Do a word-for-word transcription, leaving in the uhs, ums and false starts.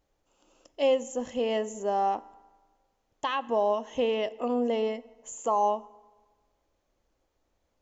is his uh, double he only saw